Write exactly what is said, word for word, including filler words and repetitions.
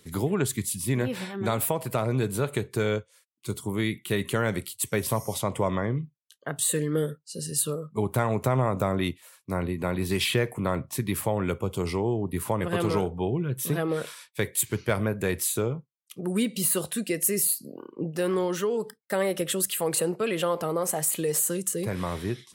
C'est gros, là, ce que tu dis, là. Oui, dans le fond, t'es en train de dire que t'as, t'as trouvé quelqu'un avec qui tu payes cent pour cent toi-même. Absolument, ça c'est sûr. Autant, autant dans, dans les, dans les, dans les échecs ou dans, tu sais, des fois on l'a pas toujours, ou des fois on n'est pas toujours beau, là, tu sais. Vraiment. Fait que tu peux te permettre d'être ça. Oui, puis surtout que, tu sais, de nos jours, quand il y a quelque chose qui fonctionne pas, les gens ont tendance à se laisser, tu sais. Tellement vite.